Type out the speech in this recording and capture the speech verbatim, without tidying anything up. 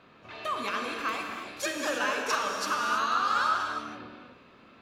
道牙擂台真的来找茬。